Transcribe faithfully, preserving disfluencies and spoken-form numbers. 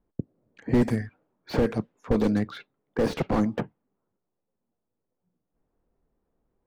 Hey there, set up for the next test point.